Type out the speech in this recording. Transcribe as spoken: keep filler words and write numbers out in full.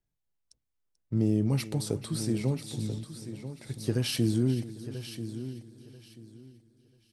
Mais moi, je pense à tous ces gens qui, tu vois, qui restent chez eux, et qui,